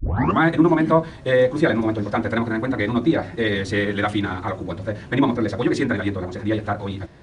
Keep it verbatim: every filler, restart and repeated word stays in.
Además, en un momento eh, crucial, en un momento importante, tenemos que tener en cuenta que en unos días eh, se le da fin a, a los cupos. Entonces, venimos a mostrarles apoyo, que sientan el aliento de la consejería y estar hoy.